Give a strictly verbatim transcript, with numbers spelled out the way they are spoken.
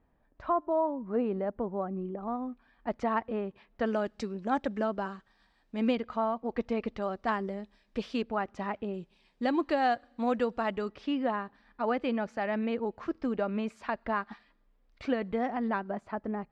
Topo Wile Pogoni a ta e the Lord do not a blobber. Me made a call or could take it to a tale, ke hip what ta e. Lamuka modo pado kiga, a wedding of Sarame or kutu do miss haka, cluder and labas hatana